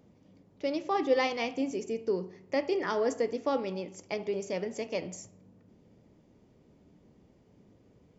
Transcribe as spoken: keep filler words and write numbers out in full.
twenty four July nineteen sixty two thirteen hours thirty four minutes and twenty seven seconds